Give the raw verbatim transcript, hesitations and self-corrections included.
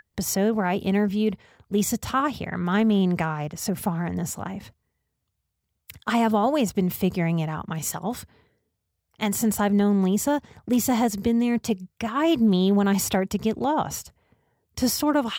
episode where I interviewed Lisa Tahir, my main guide so far in this life. I have always been figuring it out myself. And since I've known Lisa, Lisa has been there to guide me when I start to get lost, to sort of